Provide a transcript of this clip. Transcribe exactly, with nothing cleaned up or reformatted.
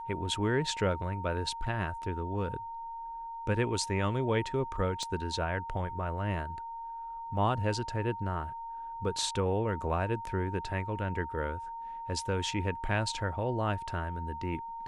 It was weary struggling by this path through the wood, but it was the only way to approach the desired point by land. Maud hesitated not, but stole or glided through the tangled undergrowth, as though she had passed her whole lifetime in the deep.